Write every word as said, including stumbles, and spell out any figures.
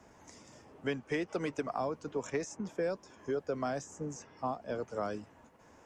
Wenn Peter mit dem Auto durch Hessen fährt, hört er meistens H R drei.